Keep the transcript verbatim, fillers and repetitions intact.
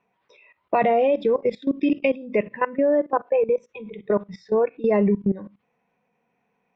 Para ello es útil el intercambio de papeles entre profesor y alumno.